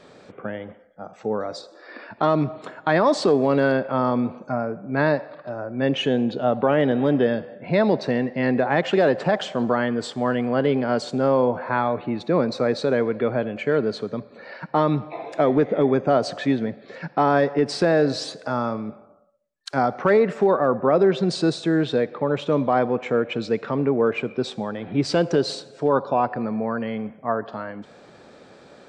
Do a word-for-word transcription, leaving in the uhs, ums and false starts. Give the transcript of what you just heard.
praying uh, for us. Um, I also want to, um, uh, Matt uh, mentioned uh, Brian and Linda Hamilton, and I actually got a text from Brian this morning letting us know how he's doing, so I said I would go ahead and share this with him, um, uh, with, uh, with us, excuse me. Uh, it says, um, uh, prayed for our brothers and sisters at Cornerstone Bible Church as they come to worship this morning. He sent us four o'clock in the morning, our time.